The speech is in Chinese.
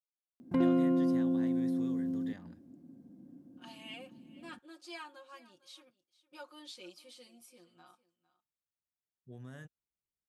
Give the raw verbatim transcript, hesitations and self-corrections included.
聊天之前我还以为所有人都这样呢。哎，那那这样的话，你是要跟谁去申请呢？我们